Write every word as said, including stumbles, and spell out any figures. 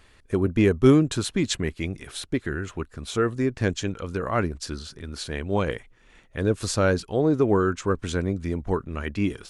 It would be a boon to speech-making if speakers would conserve the attention of their audiences in the same way, and emphasize only the words representing the important ideas.